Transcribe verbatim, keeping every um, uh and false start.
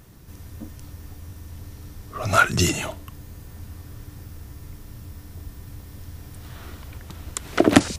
Ronaldinho.